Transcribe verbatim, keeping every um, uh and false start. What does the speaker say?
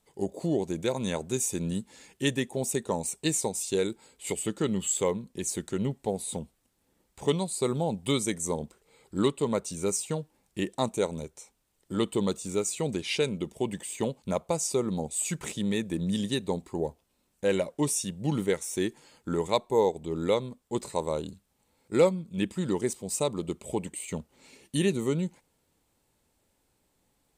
au cours des dernières décennies ait des conséquences essentielles sur ce que nous sommes et ce que nous pensons. Prenons seulement deux exemples, l'automatisation et Internet. L'automatisation des chaînes de production n'a pas seulement supprimé des milliers d'emplois, elle a aussi bouleversé le rapport de l'homme au travail. L'homme n'est plus le responsable de production, il est devenu